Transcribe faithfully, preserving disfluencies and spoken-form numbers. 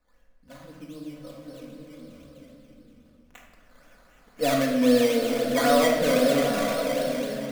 Jamen, øh, jeg er optaget af